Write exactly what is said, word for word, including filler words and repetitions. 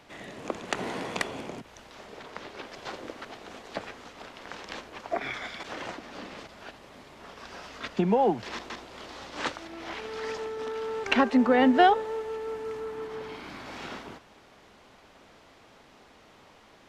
He moved. Captain Granville?